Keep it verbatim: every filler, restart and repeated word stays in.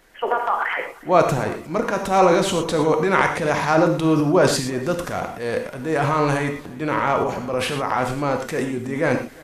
suuqa saaxay waa tahay marka taa laga soo tago dhinaca kale xaaladoodu waa sidee dadka ee haday ahaan lahayd dhinaca waxbarashada caafimaadka iyo deegaanka